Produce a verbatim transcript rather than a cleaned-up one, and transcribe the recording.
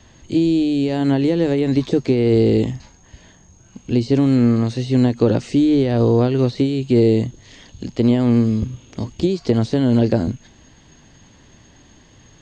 Y a Analia le habían dicho que le hicieron, no sé si una ecografía o algo así, que tenía un, unos quistes, no sé, no alcanzan.